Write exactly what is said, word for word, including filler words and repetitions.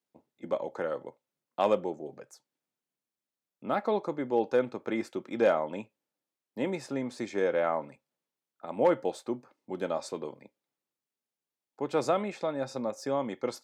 iba okrajovo, alebo vôbec. Nakoľko by bol tento prístup ideálny, nemyslím si, že je reálny. A môj postup bude následovný. Počas zamýšľania sa nad silami prstov